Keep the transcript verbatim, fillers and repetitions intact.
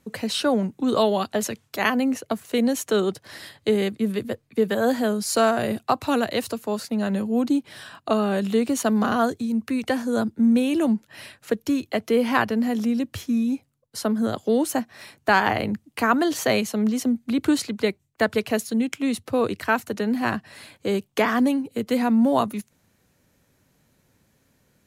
lokation ud over altså gernings- og findestedet øh, ved, ved Vadehavet, så øh, opholder efterforskningerne Rudi og Lykke sig meget i en by, der hedder Melum, fordi at det er her den her lille pige, som hedder Rosa, der er en gammel sag, som ligesom lige pludselig bliver, der bliver kastet nyt lys på i kraft af den her øh, gerning, øh, det her mord, vi